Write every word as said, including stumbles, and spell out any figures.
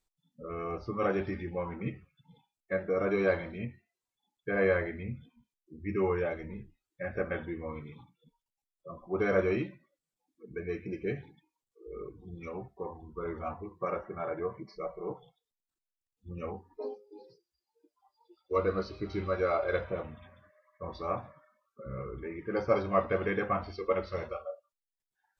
sunu rajo T V moo ngi nii int rajo yaa ngi nii télé yaa ngi nii vidéo yaa ngi nii internet bi moo ngi nii donc bu dee rajo yi da ngay cliquer mu ñëw comme par exemple Farafina rajo Futurs Afro mu ñëw boo demee si Futurs Médias R F M comme ça léegi téléchargement bi tamit day dépendre si sa connexion internet